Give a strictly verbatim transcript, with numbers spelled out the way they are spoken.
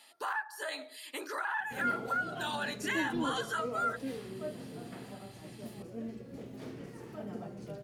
boxing and karate are well-known examples of